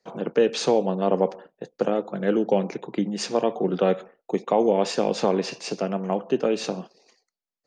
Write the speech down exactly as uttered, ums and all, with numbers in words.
partner Peep Sooman arvab, et praegu on elukondliku kinnisvara kuldaeg, kuid kaua asjaosalised seda enam nautida ei saa.